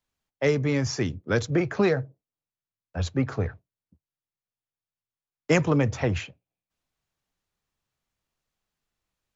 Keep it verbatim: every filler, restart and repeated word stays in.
A, B, and C. Let's be clear. Let's be clear. Implementation.